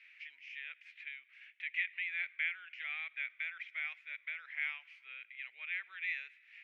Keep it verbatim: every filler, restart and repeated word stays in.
to to get me that better job, that better spouse, that better house, the you know whatever it is,